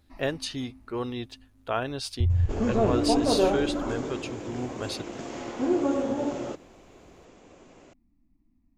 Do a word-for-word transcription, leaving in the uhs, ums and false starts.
Antigonid dynasty and was its first member to rule Macedonia.